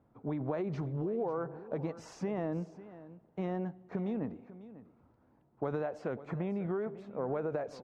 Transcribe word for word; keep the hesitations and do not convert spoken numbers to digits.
We wage war against sin in community. Whether that's a community group or whether that's